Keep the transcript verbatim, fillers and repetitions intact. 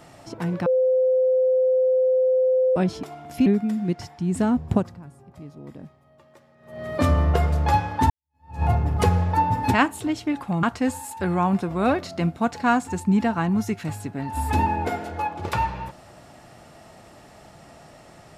Ein Gast euch viel Glück mit dieser Podcast-Episode. Herzlich willkommen Artists Around the World, dem Podcast des Niederrhein Musikfestivals.